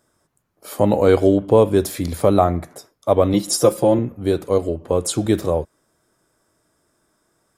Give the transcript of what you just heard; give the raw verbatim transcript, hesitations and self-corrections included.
Von Europa wird viel verlangt, aber nichts davon wird Europa zugetraut.